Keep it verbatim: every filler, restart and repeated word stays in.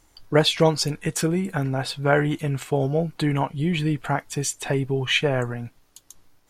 Restaurants in Italy, unless very informal, do not usually practice table sharing.